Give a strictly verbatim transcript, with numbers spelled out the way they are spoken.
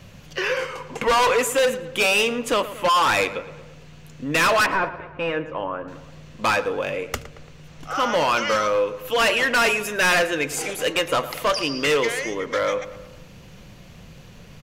Bro, it says game to five. Now I have pants on, by the way. Come uh, on, yeah. bro. Flight, you're not using that as an excuse against a fucking middle schooler, bro.